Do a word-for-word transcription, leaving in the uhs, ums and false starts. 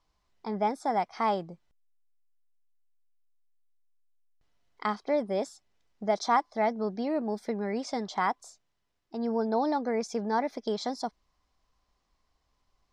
and then select Hide. After this, the chat thread will be removed from your recent chats, and you will no longer receive notifications of